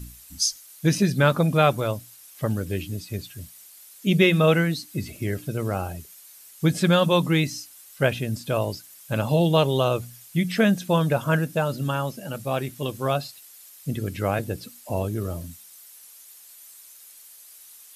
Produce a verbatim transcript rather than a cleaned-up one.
This is Malcolm Gladwell from Revisionist History. eBay Motors is here for the ride. With some elbow grease, fresh installs, and a whole lot of love, you transformed one hundred thousand miles and a body full of rust into a drive that's all your own.